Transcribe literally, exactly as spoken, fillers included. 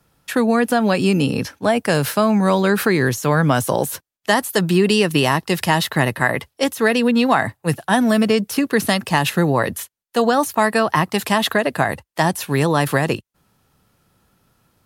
Rewards on what you need, like a foam roller for your sore muscles. That's the beauty of the Active Cash credit card. It's ready when you are, with unlimited two percent cash rewards. The Wells Fargo Active Cash credit card. That's real life ready.